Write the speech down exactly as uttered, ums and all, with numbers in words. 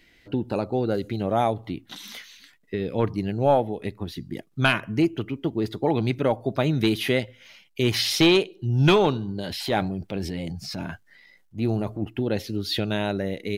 tutta la coda di Pino Rauti, eh, Ordine Nuovo e così via. Ma detto tutto questo, quello che mi preoccupa invece è se non siamo in presenza di una cultura istituzionale e